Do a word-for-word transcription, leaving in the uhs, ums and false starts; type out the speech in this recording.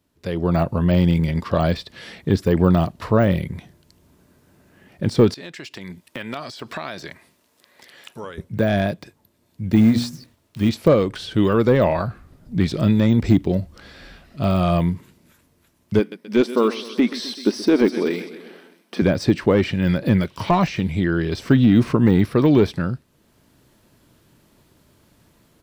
they were not remaining in Christ is they were not praying. And so it's interesting and not surprising right. that these these folks, whoever they are, these unnamed people, um, that this verse speaks specifically to that situation. And the, and the caution here is for you, for me, for the listener,